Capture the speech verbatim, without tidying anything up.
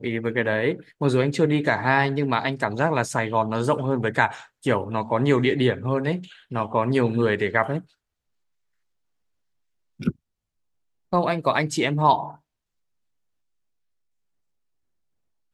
ý với cái đấy. Mặc dù anh chưa đi cả hai nhưng mà anh cảm giác là Sài Gòn nó rộng hơn, với cả kiểu nó có nhiều địa điểm hơn ấy, nó có nhiều người để gặp ấy. Không, anh có anh chị em họ.